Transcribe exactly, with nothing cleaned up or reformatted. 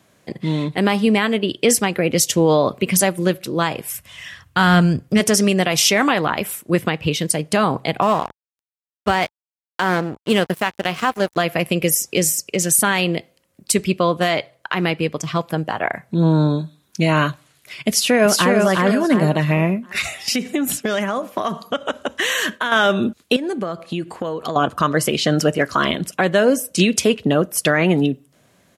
Mm. And my humanity is my greatest tool because I've lived life. Um, that doesn't mean that I share my life with my patients. I don't at all. But, um, you know, the fact that I have lived life, I think is, is, is a sign to people that I might be able to help them better. Mm. Yeah. It's true. It's true. I was like, I, I want to go to her. She seems really helpful. um, in the book, you quote a lot of conversations with your clients. Are those, do you take notes during and you